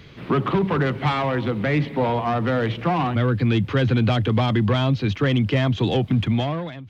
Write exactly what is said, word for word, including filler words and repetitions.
Recuperative powers of baseball are very strong. American League President Doctor Bobby Brown says training camps will open tomorrow and